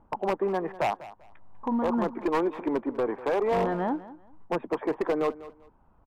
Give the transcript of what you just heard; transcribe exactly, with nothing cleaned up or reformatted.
Ακόμα είναι ανοιχτά. Έχουμε, Έχουμε επικοινωνήσει και με την περιφέρεια. Ναι, ναι. Μας υποσχεθήκαν ότι